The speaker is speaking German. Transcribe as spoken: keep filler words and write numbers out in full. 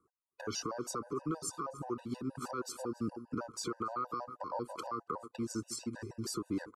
Der Schweizer Bundesrat wurde jedenfalls vom Nationalrat beauftragt, auf diese Ziele hinzuwirken.